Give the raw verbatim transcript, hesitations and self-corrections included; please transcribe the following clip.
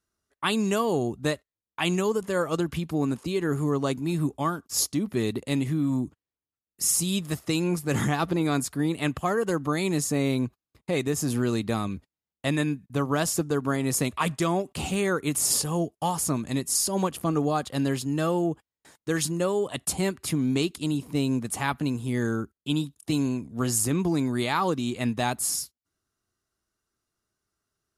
I know that I know that there are other people in the theater who are like me, who aren't stupid and who see the things that are happening on screen, and part of their brain is saying, hey, this is really dumb. And then the rest of their brain is saying, I don't care. It's so awesome. And it's so much fun to watch. And there's no, there's no attempt to make anything that's happening here, anything resembling reality. And that's,